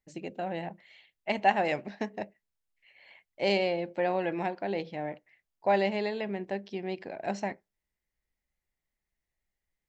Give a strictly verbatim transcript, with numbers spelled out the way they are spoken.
así que todavía estás bien. Eh, pero volvemos al colegio, a ver. ¿Cuál es el elemento químico? O sea,